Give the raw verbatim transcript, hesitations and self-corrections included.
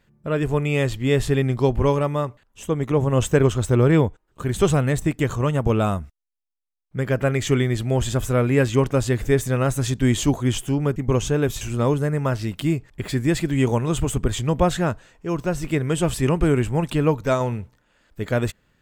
Ραδιοφωνία Ες Μπι Ες ελληνικό πρόγραμμα, στο μικρόφωνο Στέργος Καστελορίου. Χριστός Ανέστη και χρόνια πολλά. Με κατάνοιξη ο ελληνισμός της Αυστραλίας γιόρτασε εχθές την Ανάσταση του Ιησού Χριστού, με την προσέλευση στους ναούς να είναι μαζική εξαιτίας και του γεγονότος πως το περσινό Πάσχα εορτάστηκε εν μέσω αυστηρών περιορισμών και lockdown. Δεκάδες